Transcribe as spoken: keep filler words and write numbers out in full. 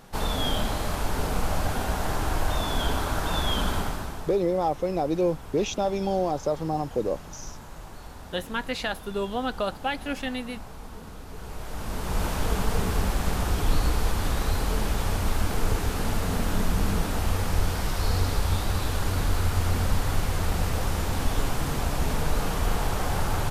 بریم این حرفای نوید رو بشنویم و از طرف منم خداحافظ. قسمت شصت و دو کاتبک رو شنیدید.